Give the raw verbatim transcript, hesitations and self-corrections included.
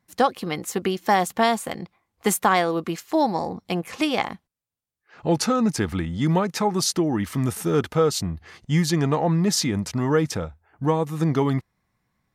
documents would be first person. The style would be formal and clear. Alternatively, you might tell the story from the third person using an omniscient narrator rather than going